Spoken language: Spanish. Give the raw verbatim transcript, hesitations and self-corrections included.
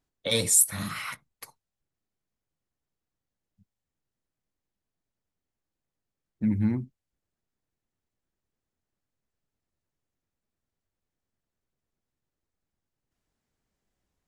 Exacto. Ujú.